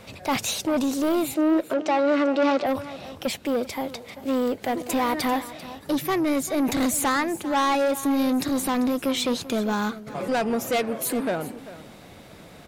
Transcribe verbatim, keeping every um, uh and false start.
dachte ich nur, die lesen und dann haben die halt auch gespielt, halt, wie beim Theater. Ich fand es interessant, weil es eine interessante Geschichte war. Man muss sehr gut zuhören.